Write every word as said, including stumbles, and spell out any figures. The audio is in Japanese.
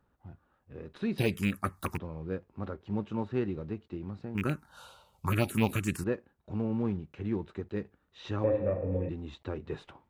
はい。えーつい最近あったことなので、まだ気持ちの整理ができていませんが、真夏の果実でこの思いにけりをつけて幸せな思い出にしたいですと。